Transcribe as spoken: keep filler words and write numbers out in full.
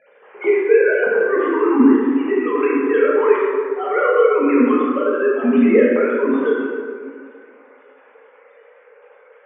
¿Qué esperarás? Solo un desfile de los reyes de Aragones. Habrá otra reunión con los padres de familia para conocerlos.